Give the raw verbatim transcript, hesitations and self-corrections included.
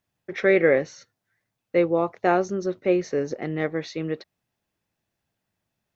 A traitress, they walk thousands of paces and never seem to touch.